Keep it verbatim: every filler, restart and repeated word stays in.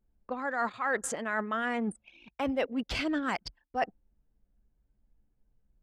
guard our hearts and our minds, and that we cannot but